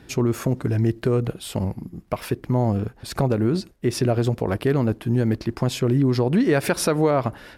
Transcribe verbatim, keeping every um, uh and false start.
sur le fond que la méthode sont parfaitement euh, scandaleuses. Et c'est la raison pour laquelle on a tenu à mettre les points sur les i aujourd'hui et à faire savoir